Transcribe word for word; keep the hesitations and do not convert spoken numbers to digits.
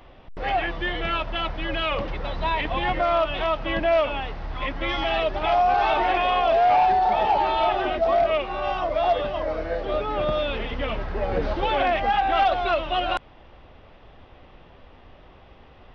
Empty your mouth out through your nose. Empty your mouth out through your nose. Empty your mouth out through your nose. There you go. Go ahead. Go. Go.